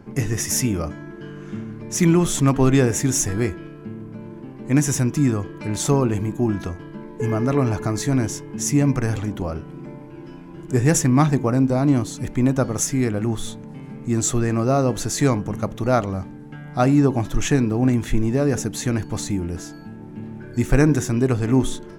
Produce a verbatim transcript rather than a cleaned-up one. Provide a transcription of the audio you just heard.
es decisiva. Sin luz no podría decir se ve. En ese sentido, el sol es mi culto, y mandarlo en las canciones siempre es ritual. Desde hace más de cuarenta años, Spinetta persigue la luz, y en su denodada obsesión por capturarla, ha ido construyendo una infinidad de acepciones posibles. Diferentes senderos de luz